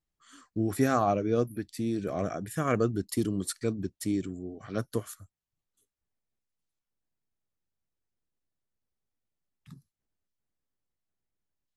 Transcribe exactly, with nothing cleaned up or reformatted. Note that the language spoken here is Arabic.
وفيها عربيات بتطير، عر- فيها عربيات بتطير وموتوسيكلات بتطير وحاجات تحفة.